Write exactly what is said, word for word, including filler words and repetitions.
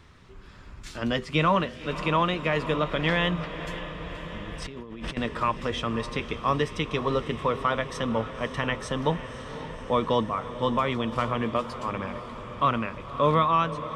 And let's get on it. Let's get on it, guys. Good luck on your end. Let's see what we can accomplish on this ticket. On this ticket, we're looking for a five X symbol, a ten X symbol, or a gold bar. Gold bar, you win five hundred bucks automatic. Automatic. Overall odds,